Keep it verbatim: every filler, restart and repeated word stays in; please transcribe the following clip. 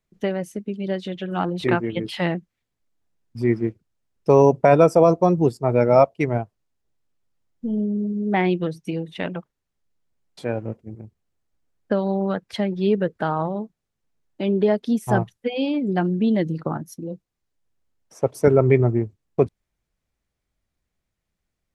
तो वैसे भी मेरा जनरल नॉलेज जी जी काफी जी अच्छा है। जी जी। तो पहला सवाल कौन पूछना चाहेगा, आपकी मैं? हम्म, मैं ही पूछती हूँ चलो। चलो ठीक है। तो अच्छा ये बताओ, इंडिया की हाँ। सबसे लंबी नदी कौन सी है? सबसे लंबी नदी? कुछ